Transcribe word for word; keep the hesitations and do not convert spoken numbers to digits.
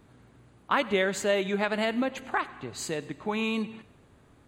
I dare say you haven't had much practice, said the Queen.